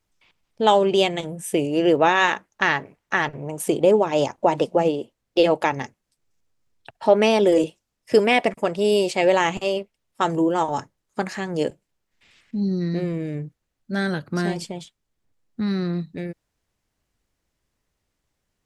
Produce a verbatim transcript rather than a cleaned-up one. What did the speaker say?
เราเรียนหนังสือหรือว่าอ่านอ่านหนังสือได้ไวอ่ะกว่าเด็กวัยเดียวกันอ่ะเพราะแม่เลยคือแม่เป็นคนที่ใช้เวลาให้ความรู้เราอ่ะค่อนข้างเยอะอือืมมน่ารักมาใช่กใช่ใช่อืมอืม